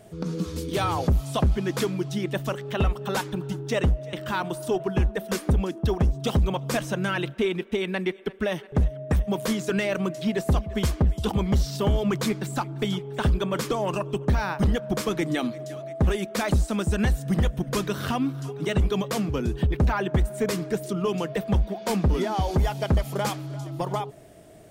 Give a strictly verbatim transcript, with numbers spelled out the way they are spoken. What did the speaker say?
Yow soppi na jëmm ji defar xelam xalaatam di jëriñ ay xaama soobu la def la sama jëwriñ jox nga ma personnalité ni tey nandit te plein def ma visionnaire ma guide soppi jox ma mission ma jiite sappi tax nga ma doon rotukaay bu ñëpp bëgg a ñam royukaay si sama jeunesse bu ñëpp bëgg a xam njariñ nga ma ëmbal ni taalibeeg sëriñ gëstu loo ma def ma ku ëmbal yow yàgga def rap ba rap